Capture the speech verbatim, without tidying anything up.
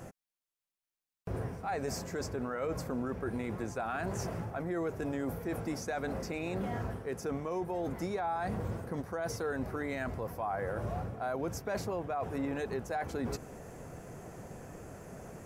Hi, this is Tristan Rhodes from Rupert Neve Designs. I'm here with the new fifty seventeen. It's a mobile D I compressor and preamplifier. Uh, what's special about the unit, it's actually